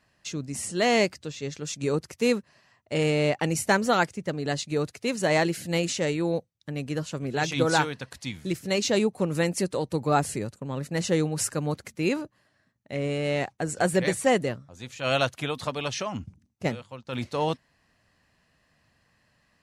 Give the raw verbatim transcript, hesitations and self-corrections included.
שהוא דיסלקט, או שיש לו שגיאות כתיב. אני סתם זרקתי את המילה שגיאות כתיב, זה היה לפני שהיו, אני אגיד עכשיו מילה גדולה, לפני שהיו קונבנציות אורטוגרפיות, כלומר, לפני שהיו מוסכמות כתיב, אז, אז זה בסדר. אז אי אפשר היה להתקיל אותך בלשון. כן. יכולת לטעות.